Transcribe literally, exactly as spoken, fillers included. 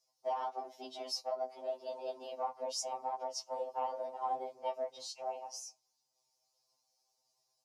The album features fellow Canadian indie rocker Sam Roberts playing violin on "And Never Destroy Us".